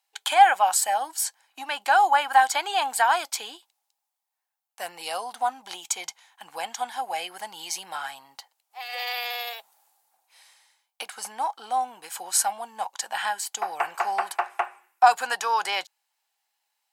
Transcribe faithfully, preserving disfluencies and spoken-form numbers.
care of ourselves. You may go away without any anxiety." Then the old one bleated and went on her way with an easy mind. It was not long before someone knocked at the house door and called, "Open the door, dear